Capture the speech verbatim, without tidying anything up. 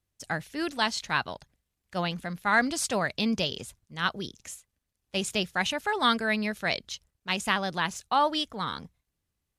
are food less traveled, going from farm to store in days, not weeks. They stay fresher for longer in your fridge. My salad lasts all week long.